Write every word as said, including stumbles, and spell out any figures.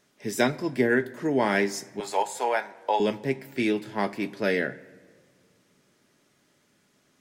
His uncle Gerrit Kruijs was also an Olympic field hockey player.